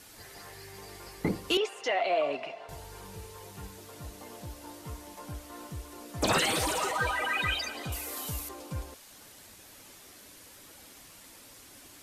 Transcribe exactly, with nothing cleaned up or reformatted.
Easter egg.